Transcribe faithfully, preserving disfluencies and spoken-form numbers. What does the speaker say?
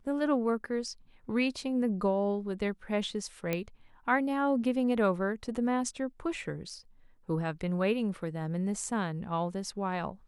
The little workers, reaching the goal with their precious freight, are now giving it over to the master pushers, who have been waiting for them in the sun all this while.